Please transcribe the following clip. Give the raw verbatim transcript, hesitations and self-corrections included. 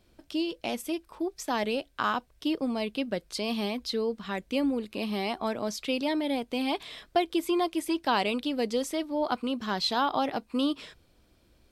कि ऐसे खूब सारे आपकी उम्र के बच्चे हैं जो भारतीय मूल के हैं और ऑस्ट्रेलिया में रहते हैं, पर किसी ना किसी कारण की वजह से वो अपनी भाषा और अपनी